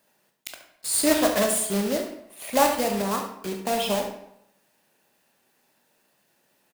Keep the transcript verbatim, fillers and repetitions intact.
Sur un signe, Flaviana et Pageant.